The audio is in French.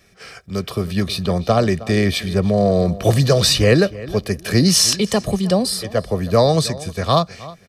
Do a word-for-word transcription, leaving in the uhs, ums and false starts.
Notre vie occidentale était suffisamment providentielle, protectrice. État-providence. État-providence, et cetera.